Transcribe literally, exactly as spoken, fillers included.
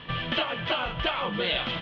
Da, da, da, merde.